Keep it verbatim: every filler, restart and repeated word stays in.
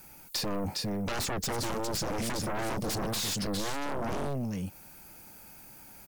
to, to all sorts of things that we use the world extremely